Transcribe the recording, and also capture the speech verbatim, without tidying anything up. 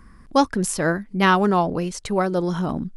Welcome, sir, now and always, to our little home.